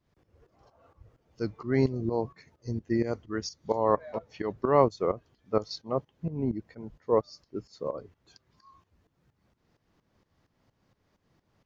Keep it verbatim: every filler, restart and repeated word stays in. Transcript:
The green lock in the address bar of your browser does not mean you can trust the site.